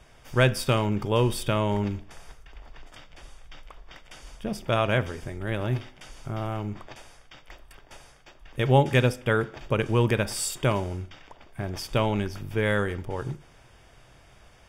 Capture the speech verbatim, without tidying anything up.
redstone, glowstone, just about everything, really. Um, it won't get us dirt, but it will get us stone, and stone is very important.